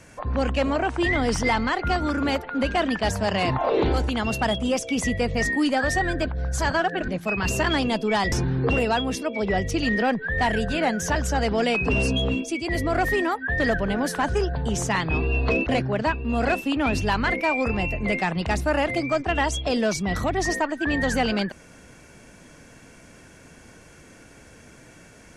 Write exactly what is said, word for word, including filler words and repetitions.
Porque Morro Fino es la marca gourmet de Cárnicas Ferrer. Cocinamos para ti exquisiteces cuidadosamente pensadas de forma sana y natural. Prueba nuestro pollo al chilindrón, carrillera en salsa de boletus. Si tienes Morro Fino, te lo ponemos fácil y sano. Recuerda, Morro Fino es la marca gourmet de Cárnicas Ferrer que encontrarás en los mejores establecimientos de alimentación.